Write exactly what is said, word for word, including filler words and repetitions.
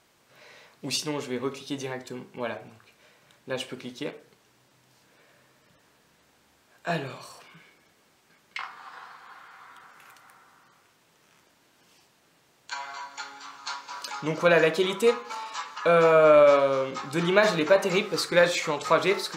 Ou sinon je vais recliquer directement. Voilà, donc là je peux cliquer. Alors... Donc voilà, la qualité euh, de l'image elle n'est pas terrible parce que là je suis en trois G, parce que